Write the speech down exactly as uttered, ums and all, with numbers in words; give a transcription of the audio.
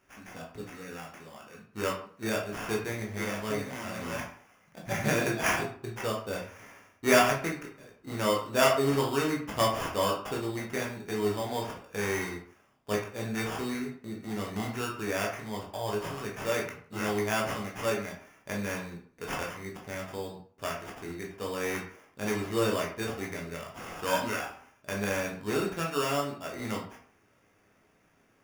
and stuff doesn't really last a lot. It's, yeah, yeah, it's the thing in here, yeah, like, it's, it's up there. Yeah, I think, you know, that it was a really tough start to the weekend. It was almost a, like, initially, you, you know, knee-jerk reaction was, oh, this is exciting. You know, we have some excitement. And then the session gets canceled, practice two gets delayed, and it was really like, this weekend gone. So, yeah. And then really turned around, you know,